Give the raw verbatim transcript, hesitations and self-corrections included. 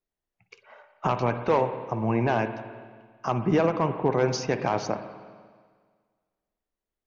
El rector, amoïnat, envia la concurrència a casa.